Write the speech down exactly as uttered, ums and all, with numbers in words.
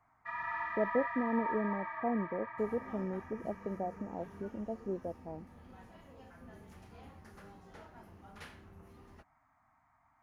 Der Busname ehemals Holmburg beruht vermutlich auf dem weiten Ausflug in das Wesertal.